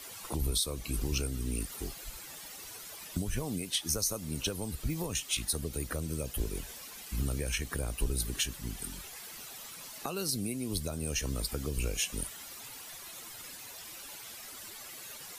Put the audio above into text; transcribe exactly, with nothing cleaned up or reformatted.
kilku wysokich urzędników. Musiał mieć zasadnicze wątpliwości co do tej kandydatury, w nawiasie kreatury z wykrzyknikiem. Ale zmienił zdanie osiemnastego września.